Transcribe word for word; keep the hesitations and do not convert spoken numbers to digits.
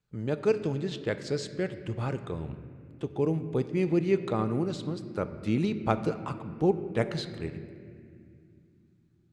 مےٚ کٔر تہنٛدس ٹیکسس پیٹھ دوبارٕ کٲم تہٕ کوٚرم پٔتمہ ؤریہ قانونس منٛز تبدیلی پتہٕ اکھ بوٚڑ ٹیکس کریڈٹ۔